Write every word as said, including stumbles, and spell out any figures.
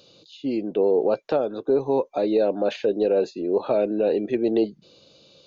w'umukindo watanzweho aya mashanyarazi uhana imbibi n'Igihugu.